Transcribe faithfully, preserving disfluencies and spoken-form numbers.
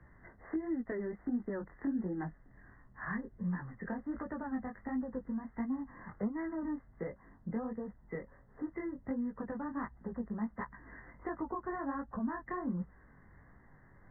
シエルという神経を包んでいます。はい、今難しい言葉がたくさん出てきましたね。エナメル質、描写質、翡翠という言葉が出てきました。さあ、ここからは細かい